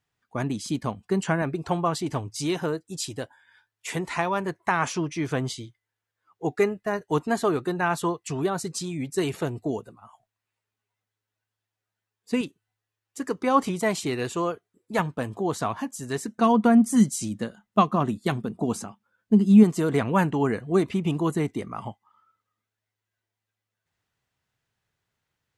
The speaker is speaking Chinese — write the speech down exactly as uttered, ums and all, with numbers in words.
管理系统跟传染病通报系统结合一起的全台湾的大数据分析。我跟大我那时候有跟大家说，主要是基于这一份过的嘛。所以这个标题在写的说样本过少，它指的是高端自己的报告里样本过少，那个医院只有两万多人，我也批评过这一点嘛吼。